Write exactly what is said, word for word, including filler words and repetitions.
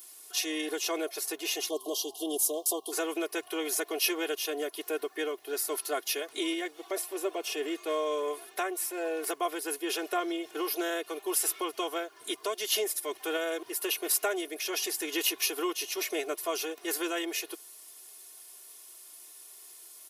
Ci leczone przez te dziesięć lat w naszej klinice są tu zarówno te, które już zakończyły leczenie, jak i te dopiero, które są w trakcie. I jakby Państwo zobaczyli, to tańce, zabawy ze zwierzętami, różne konkursy sportowe i to dzieciństwo, które jesteśmy w stanie większości z tych dzieci przywrócić, uśmiech na twarzy, jest, wydaje mi się, tu